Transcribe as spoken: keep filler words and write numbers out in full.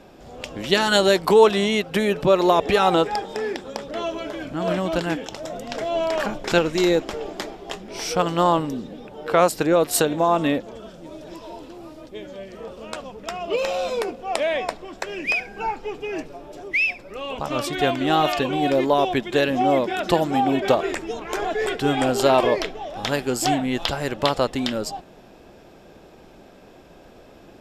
Vjen edhe goli i dytë për Llapianët. Në minutën e katërdhjetë shënon Kastriot Selmani. Parasitja mjaft e mire Llapit deri në këto minuta. dy me zero dhe gëzimi i Tahir Batatinës.